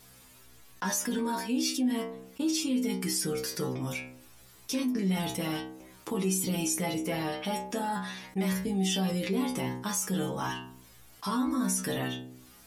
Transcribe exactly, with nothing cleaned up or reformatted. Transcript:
Askırmaq heç kimə heç yerdə qüsur tutulmur. Kəndlilərdə, polis rəisləri də, hətta məxfi müşavirlər də askırırlar. Hamı askırır.